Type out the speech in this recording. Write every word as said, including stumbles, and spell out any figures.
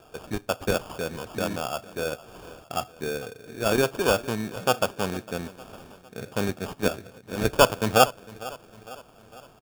att känna att, att ja, jag tror att hon satt på en liten, på en liten spjäll. Men det är klart att hon hört